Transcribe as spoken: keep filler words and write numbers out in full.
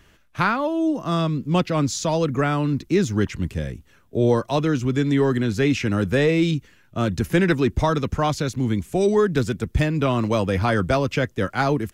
How um, much on solid ground is Rich McKay or others within the organization? Are they uh, definitively part of the process moving forward? Does it depend on, well, they hire Belichick, they're out. If